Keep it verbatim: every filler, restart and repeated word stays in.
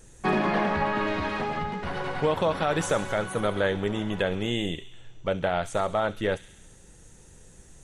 หัวข้อข่าวที่สำคัญสำหรับแรงมื้อนี้มีดังนี้บรรดาชาวบ้านที่